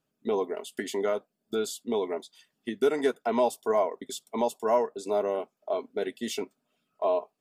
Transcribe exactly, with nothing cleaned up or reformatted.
milligrams. Patient got this milligrams. He didn't get mLs per hour because mLs per hour is not a, a medication uh,